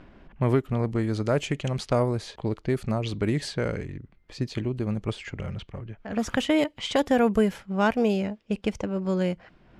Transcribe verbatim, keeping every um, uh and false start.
Ми виконали бойові задачі, які нам ставились. Колектив наш зберігся, і всі ці люди, вони просто чудові насправді. Розкажи, що ти робив в армії, які в тебе були